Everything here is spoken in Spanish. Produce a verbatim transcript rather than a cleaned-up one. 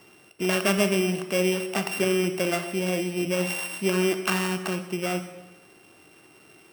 plagada de misterios, acción, mitología y diversión a cantidad